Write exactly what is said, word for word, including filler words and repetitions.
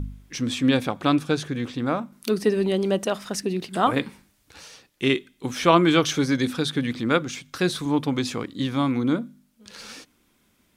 je me suis mis à faire plein de fresques du climat. Donc, tu es devenu animateur fresques du climat. Oui. Et au fur et à mesure que je faisais des fresques du climat, je suis très souvent tombé sur Yvain Mouneux.